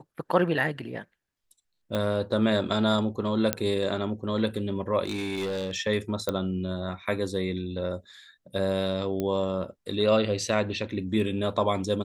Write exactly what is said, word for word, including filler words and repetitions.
في القريب العاجل يعني. آه، تمام. انا ممكن اقول لك إيه، انا ممكن اقول لك ان من رايي آه، شايف مثلا آه، حاجه زي ال آه، هو الاي اي هيساعد بشكل كبير، انها طبعا زي ما